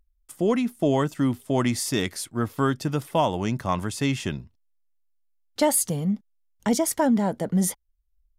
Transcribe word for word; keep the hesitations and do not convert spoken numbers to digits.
forty-four through forty-six refer to the following conversation. Justin, I just found out that Miz